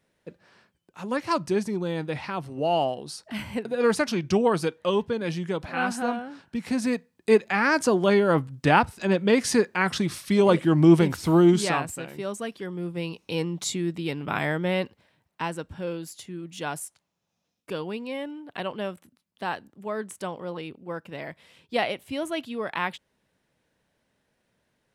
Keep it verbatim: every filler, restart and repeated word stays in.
I like how Disneyland, they have walls that are essentially doors that open as you go past uh-huh. them, because it it adds a layer of depth and it makes it actually feel like you're moving it, through yes, something. Yes, it feels like you're moving into the environment as opposed to just going in. I don't know if that words don't really work there. Yeah, it feels like you were actually